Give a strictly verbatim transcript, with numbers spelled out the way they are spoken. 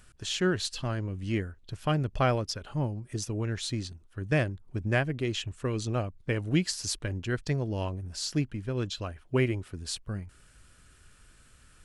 The surest time of year to find the pilots at home is the winter season, for then, with navigation frozen up, they have weeks to spend drifting along in the sleepy village life, waiting for the spring.